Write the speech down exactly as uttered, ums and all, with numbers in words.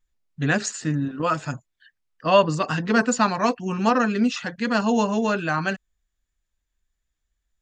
بنفس الوقفة. اه بالظبط، هتجيبها تسع مرات، والمرة اللي مش هتجيبها هو هو اللي عملها.